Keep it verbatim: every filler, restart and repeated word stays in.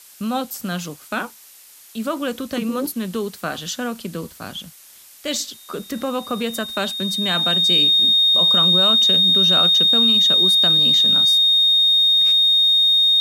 mocna żuchwa i w ogóle tutaj mhm. mocny dół twarzy, szeroki dół twarzy. Też typowo kobieca twarz będzie miała bardziej okrągłe oczy, duże oczy, pełniejsze usta, mniejszy nos.